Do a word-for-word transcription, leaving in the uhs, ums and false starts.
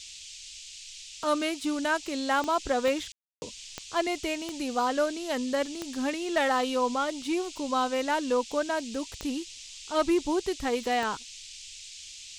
અમે જૂના કિલ્લામાં પ્રવેશ કર્યો અને તેની દિવાલોની અંદરની ઘણી લડાઈઓમાં જીવ ગુમાવેલા લોકોના દુઃખથી અભિભૂત થઈ ગયા.